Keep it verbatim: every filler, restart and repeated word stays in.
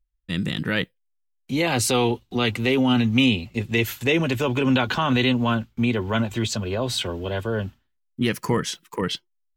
band, right? Yeah, so like they wanted me. If they, if they went to philip goodwin dot com, they didn't want me to run it through somebody else or whatever. And yeah, of course, of course.